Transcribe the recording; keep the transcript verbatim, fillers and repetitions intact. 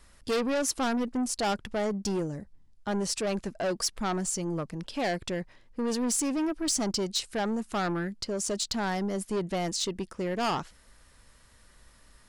Gabriel's farm had been stocked by a dealer, on the strength of Oak's promising look and character, who was receiving a percentage from the farmer till such time as the advance should be cleared off.